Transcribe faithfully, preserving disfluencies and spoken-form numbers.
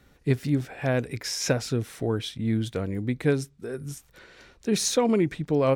if you've had excessive force used on you, because there's so many people out